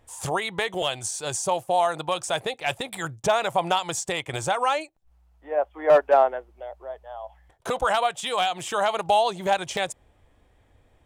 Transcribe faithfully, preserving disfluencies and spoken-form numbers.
three big ones uh, so far in the books. I think I think you're done, if I'm not mistaken. Is that right? Yes, we are done as of right now. Cooper, how about you? I'm sure having a ball. You've had a chance.